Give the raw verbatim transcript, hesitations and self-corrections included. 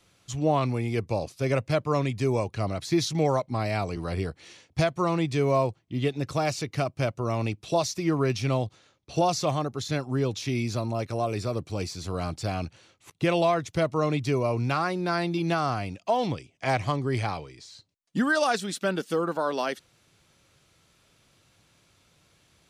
one when you get both. They got a pepperoni duo coming up. See, this is more up my alley right here. Pepperoni duo. You're getting the classic cup pepperoni plus the original plus one hundred percent real cheese, unlike a lot of these other places around town. Get a large pepperoni duo, nine ninety-nine, only at Hungry Howie's. You realize we spend a third of our life